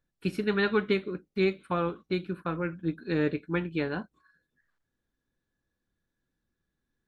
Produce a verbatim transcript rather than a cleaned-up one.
किसी ने मेरे को take take for take you forward recommend किया था।